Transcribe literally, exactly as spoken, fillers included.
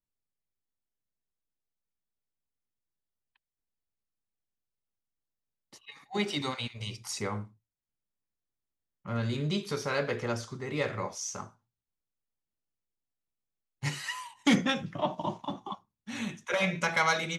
Poi ti do un indizio. Eh, L'indizio sarebbe che la scuderia è rossa. No! trenta cavallini